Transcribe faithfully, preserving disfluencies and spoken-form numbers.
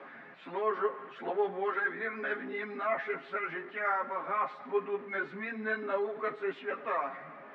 Слово Боже вірне в нім наше все життя, багатство тут незмінне, наука це свята.